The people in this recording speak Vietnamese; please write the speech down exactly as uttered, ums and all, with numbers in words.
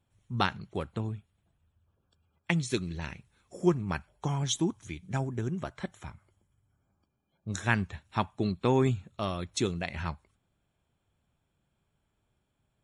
Bạn của tôi. Anh dừng lại, khuôn mặt co rút vì đau đớn và thất vọng. Gant học cùng tôi ở trường đại học.